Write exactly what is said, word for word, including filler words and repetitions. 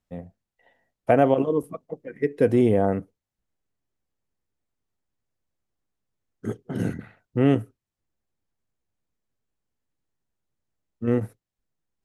فانا والله بفكر في الحته دي يعني. مم. مم.